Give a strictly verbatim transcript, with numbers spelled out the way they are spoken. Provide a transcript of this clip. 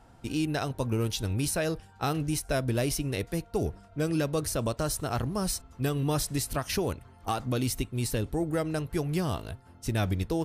Diin na ang pag-launch ng missile ang destabilizing na epekto ng labag sa batas na armas ng mass destruction at ballistic missile program ng Pyongyang. Sinabi nito